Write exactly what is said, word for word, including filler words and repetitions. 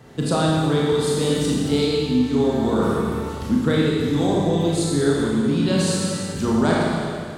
The time we're able to spend today in your word. We pray that your Holy Spirit would lead us, direct